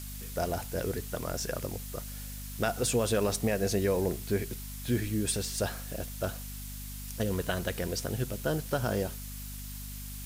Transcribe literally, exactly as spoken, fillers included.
pitää lähteä yrittämään sieltä, mutta mä suosiolla sitten mietin sen joulun tyh- tyhjyydessä, että ei ole mitään tekemistä, niin hypätään nyt tähän ja